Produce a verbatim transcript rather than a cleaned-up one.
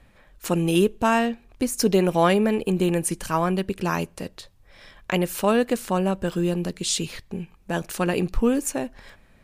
Von Nepal bis zu den Räumen, in denen sie Trauernde begleitet. Eine Folge voller berührender Geschichten, wertvoller Impulse